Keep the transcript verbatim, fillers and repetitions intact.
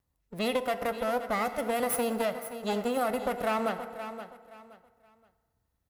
வீடு கட்டுறப்ப பார்த்து வேலை செய்யுங்க, எங்கேயும் அடிபட்டுறாம.